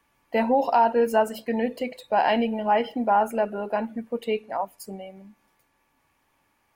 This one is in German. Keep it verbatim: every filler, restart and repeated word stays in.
Der Hochadel sah sich genötigt, bei einigen reichen Basler Bürgern Hypotheken aufzunehmen.